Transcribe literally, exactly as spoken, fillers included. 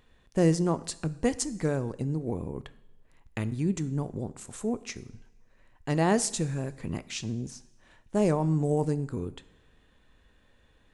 There is not a better girl in the world, and you do not want for fortune. And as to her connections, they are more than good.